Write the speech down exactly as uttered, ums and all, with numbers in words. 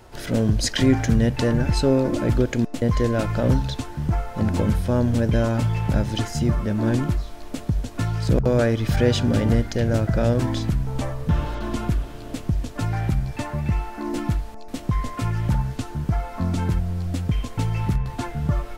from Skrill to Neteller. So I go to my Neteller account and confirm whether I've received the money. So I refresh my Neteller account.